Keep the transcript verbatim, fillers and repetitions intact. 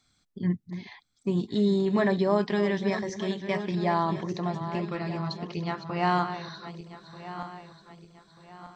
Mm. Sí, y bueno, yo otro de los viajes que hice hace ya un poquito más de tiempo, era yo más pequeña, fue a